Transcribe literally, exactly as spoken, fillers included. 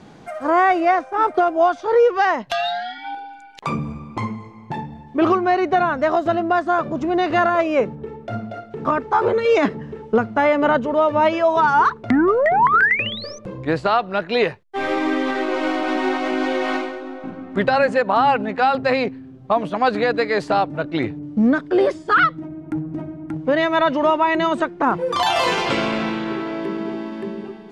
अरे ये साहब तो बहुत शरीफ है, बिल्कुल मेरी तरह। देखो सलीम भाई साहब कुछ भी नहीं कह रहा है, ये काटता भी नहीं है, लगता है ये मेरा जुड़वा भाई होगा। ये साहब नकली है। पिटारे से बाहर निकालते ही हम समझ गए थे कि सांप नकली है। नकली सांप? फिर ये मेरा जुड़वा भाई नहीं हो सकता।